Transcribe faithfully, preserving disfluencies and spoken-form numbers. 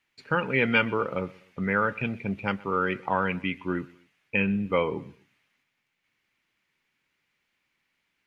He is currently a member of American contemporary R and B group En Vogue.